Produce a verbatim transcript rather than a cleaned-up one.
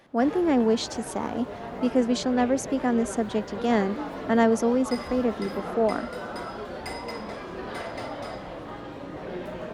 One thing I wish to say, because we shall never speak on this subject again, and I was always afraid of you before.